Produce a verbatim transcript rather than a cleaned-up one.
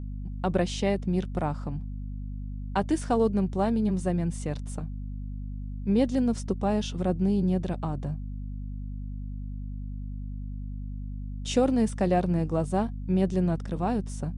обращает мир прахом. А ты с холодным пламенем взамен сердца медленно вступаешь в родные недра ада. Черные скалярные глаза медленно открываются,